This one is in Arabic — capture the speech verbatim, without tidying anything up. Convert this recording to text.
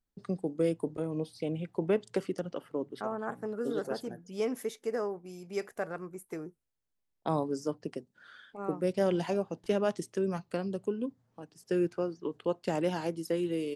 ممكن كوباية كوباية ونص، يعني هي الكوباية بتكفي تلات أفراد اه انا بصراحة، عارفه ان يعني الرز رز البسمتي بسمتي. بينفش كده وبيكتر لما بيستوي. اه بالظبط كده. اه. كوباية كده ولا حاجة، وحطيها بقى تستوي مع الكلام ده كله، وهتستوي توز وتوطي عليها عادي زي